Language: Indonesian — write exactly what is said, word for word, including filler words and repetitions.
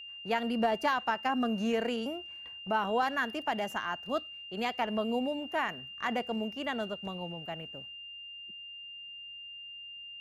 yang dibaca apakah menggiring bahwa nanti pada saat H U T ini akan mengumumkan, ada kemungkinan untuk mengumumkan itu?